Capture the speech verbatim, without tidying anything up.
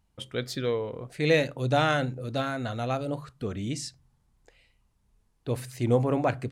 Το... Φίλε, όταν, όταν ανάλαβε ο Χτωρίς, το φθινόπωρο που αρκέψε